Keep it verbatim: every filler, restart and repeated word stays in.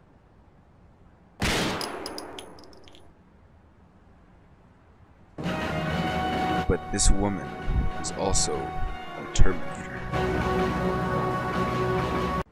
But this woman is also a Terminator.